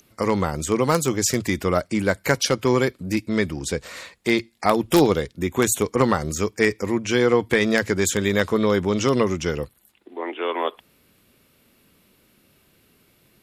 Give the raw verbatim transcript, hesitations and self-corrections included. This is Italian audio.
romanzo, un romanzo che si intitola Il cacciatore di meduse, e autore di questo romanzo è Ruggero Pegna, che adesso è in linea con noi. Buongiorno Ruggero.